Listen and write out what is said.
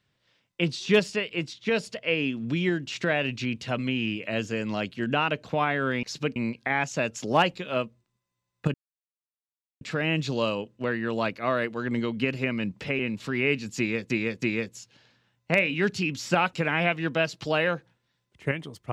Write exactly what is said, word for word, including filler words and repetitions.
It's just a, it's just a weird strategy to me, as in, like, you're not acquiring splitting assets like a Pietrangelo, where you're like, all right, we're going to go get him and pay in free agency. It's, it's, hey, your team suck. Can I have your best player? Pietrangelo's probably